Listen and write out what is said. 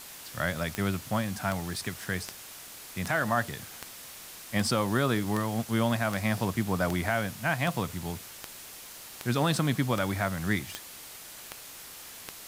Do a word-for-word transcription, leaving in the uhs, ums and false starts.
right? Like there was a point in time where we skip traced the entire market. And so really we're, we only have a handful of people that we haven't, not a handful of people, there's only so many people that we haven't reached.